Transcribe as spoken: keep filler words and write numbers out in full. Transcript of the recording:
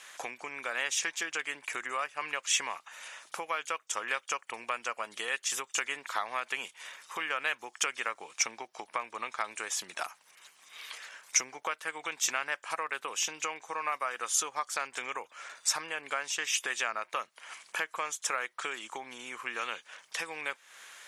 공군 간의 실질적인 교류와 협력 심화, 포괄적 전략적 동반자 관계의 지속적인 강화 등이 훈련의 목적이라고 중국 국방부는 강조했습니다. 중국과 태국은 지난해 팔월에도 신종 코로나 바이러스 확산 등으로 삼 년간 실시되지 않았던 팰컨 스트라이크 이천이십이 훈련을 태국 내